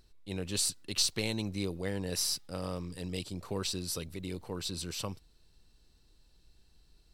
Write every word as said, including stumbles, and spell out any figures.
you know, just expanding the awareness um, and making courses like video courses or something